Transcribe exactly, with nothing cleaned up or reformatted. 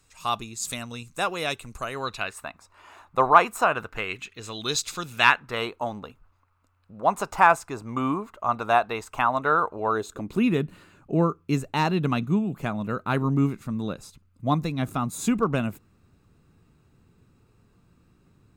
hobbies, family. That way I can prioritize things. The right side of the page is a list for that day only. Once a task is moved onto that day's calendar or is completed or is added to my Google Calendar, I remove it from the list. One thing I found super beneficial